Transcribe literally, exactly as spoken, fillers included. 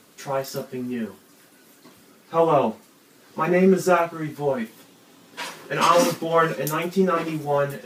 try something new. Hello, my name is Zachary Voigt, and I was born in nineteen ninety-one